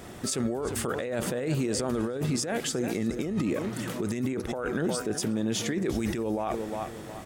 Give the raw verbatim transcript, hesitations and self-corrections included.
some work for A F A. He is on the road. He's actually in India with India Partners. That's a ministry that we do a lot